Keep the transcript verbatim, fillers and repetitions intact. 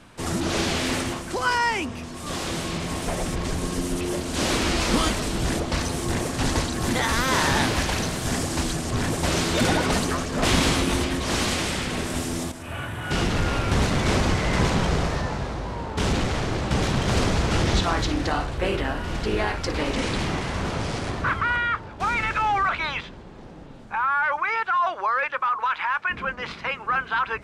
Clank! Charging Dark Beta deactivated. Way to go, rookies! Are we at all worried about what happens when this thing runs out of